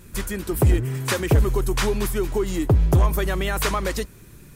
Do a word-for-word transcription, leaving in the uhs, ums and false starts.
Titin to fie, se me hwe me kotokuo musu enkoyie. No amfanya me asema meche